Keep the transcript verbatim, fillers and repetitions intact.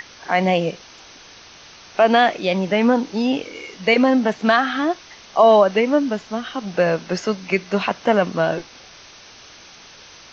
عنايات. فانا يعني دايما ايه دايما بسمعها. اه دايما بسمعها ب- بصوت جده حتى لما